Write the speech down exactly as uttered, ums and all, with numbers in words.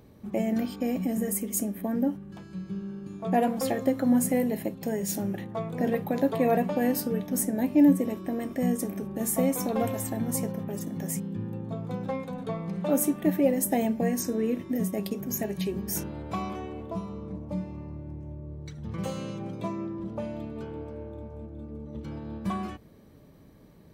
P N G, es decir, sin fondo, para mostrarte cómo hacer el efecto de sombra. Te recuerdo que ahora puedes subir tus imágenes directamente desde tu P C, solo arrastrando hacia tu presentación. O si prefieres, también puedes subir desde aquí tus archivos.